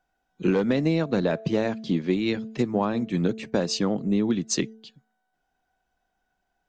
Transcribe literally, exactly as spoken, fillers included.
Le menhir de la pierre qui vire témoigne d'une occupation néolithique.